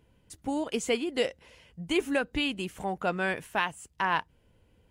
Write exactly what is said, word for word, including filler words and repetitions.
pour essayer de développer des fronts communs face à